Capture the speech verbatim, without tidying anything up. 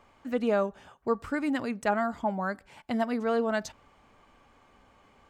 video, we're proving that we've done our homework and that we really want to talk